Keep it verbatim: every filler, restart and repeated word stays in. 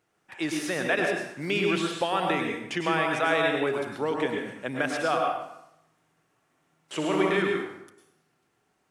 is sin. That is me responding to my anxiety in a way that's broken and messed up. So what do we do?